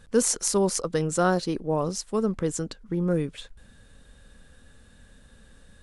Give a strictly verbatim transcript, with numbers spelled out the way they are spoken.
This source of anxiety was, for the present, removed.